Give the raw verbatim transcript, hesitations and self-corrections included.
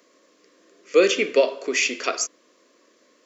Virgie bought Kushikatsu